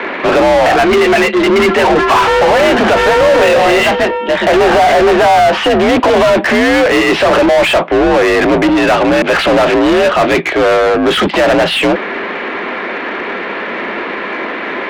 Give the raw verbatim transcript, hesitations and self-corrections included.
Elle a mis les, les militaires au pas. Oui, tout à fait, non, mais elle, elle, les a, elle les a séduits, convaincus, et ça vraiment en chapeau, et elle mobilise l'armée vers son avenir avec euh, le soutien à la nation.